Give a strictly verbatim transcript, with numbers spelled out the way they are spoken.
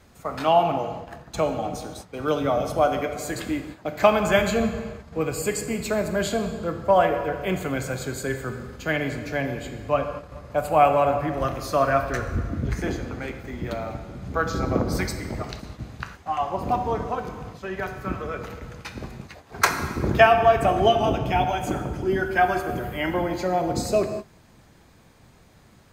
phenomenal tow monsters. They really are. That's why they get the six-speed. A Cummins engine with a six-speed transmission, they're probably, they're infamous, I should say, for trannies and tranny issues. But that's why a lot of people have the sought-after decision to make the uh, purchase of a six-speed Cummins. Uh, let's pop the hood, show you guys what's under the hood. Cab lights, I love how the cab lights are clear cab lights, but they're amber when you turn on. It looks so